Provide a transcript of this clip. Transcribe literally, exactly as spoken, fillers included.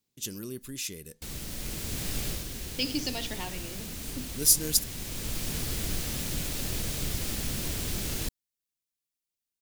and really appreciate it. Thank you so much for having me. Listeners,